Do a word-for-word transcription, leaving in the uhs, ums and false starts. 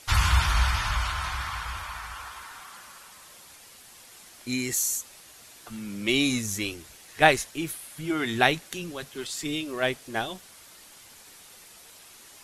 is amazing. Guys, if you're liking what you're seeing right now,